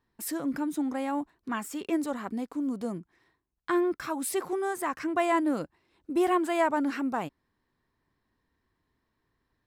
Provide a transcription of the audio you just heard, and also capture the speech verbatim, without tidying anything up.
सो ओंखाम संग्रायाव मासे एन्जर हाबनायखौ नुदों। आं खावसेखौनो जाखांबायानो, बेराम जायाबानो हामबाय।